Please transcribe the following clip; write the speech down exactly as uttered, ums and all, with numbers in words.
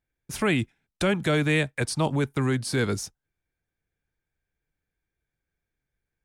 three. Don't go there, it's not worth the rude service.